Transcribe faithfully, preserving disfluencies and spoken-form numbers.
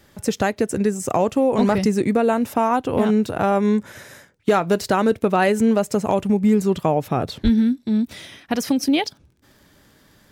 Sie steigt jetzt in dieses Auto und okay. macht diese Überlandfahrt ja. und ähm, ja, wird damit beweisen, was das Automobil so drauf hat. Mhm, mh. Hat das funktioniert?